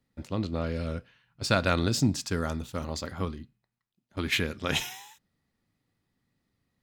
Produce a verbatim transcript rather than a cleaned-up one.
to London, I uh, I sat down and listened to Around the Phone. I was like, holy, holy shit! Like,